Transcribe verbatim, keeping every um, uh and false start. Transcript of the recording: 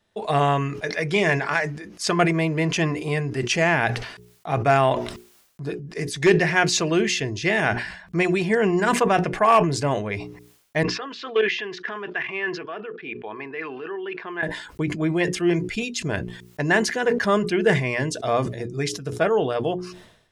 Um, again, I, somebody made mention in the chat about the, it's good to have solutions. Yeah. I mean, we hear enough about the problems, don't we? And some solutions come at the hands of other people. I mean, they literally come at, we, we went through impeachment, and that's got to come through the hands of, at least at the federal level,